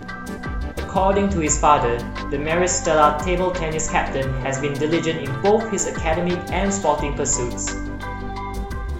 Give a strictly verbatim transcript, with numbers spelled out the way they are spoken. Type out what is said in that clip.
According to his father, the Maris Stella table tennis captain has been diligent in both his academic and sporting pursuits.